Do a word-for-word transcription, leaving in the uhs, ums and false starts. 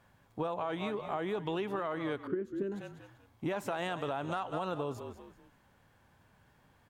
Well, are you are you a believer? Are you a Christian? Yes, I am, but I'm not one of those